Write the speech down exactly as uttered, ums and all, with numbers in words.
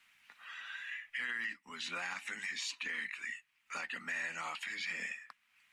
Harry was laughing hysterically, like a man off his head.